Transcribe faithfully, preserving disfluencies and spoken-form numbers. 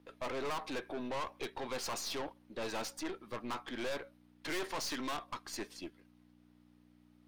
relate les combats et conversations dans un style vernaculaire très facilement accessible.